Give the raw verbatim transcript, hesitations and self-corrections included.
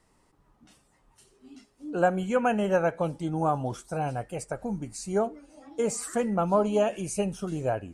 La millor manera de continuar mostrant aquesta convicció és fent memòria i sent solidaris.